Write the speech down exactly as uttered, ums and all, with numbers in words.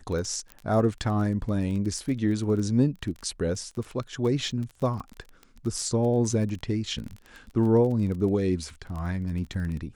reckless, out-of-time playing disfigures what is meant to express the fluctuation of thought, the soul's agitation, the rolling of the waves of time and eternity.